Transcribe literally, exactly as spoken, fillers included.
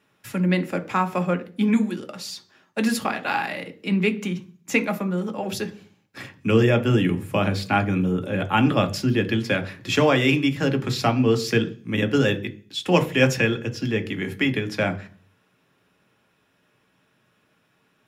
fundament for et parforhold i nuet også. Og det tror jeg, der er en vigtig ting at få med også. Noget jeg ved jo, for at have snakket med andre tidligere deltagere. Det sjove er, at jeg egentlig ikke havde det på samme måde selv, men jeg ved, at et stort flertal af tidligere G V F B-deltagere